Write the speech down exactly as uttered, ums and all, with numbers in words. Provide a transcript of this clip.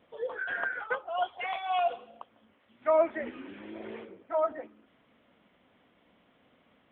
Georgie! Georgie!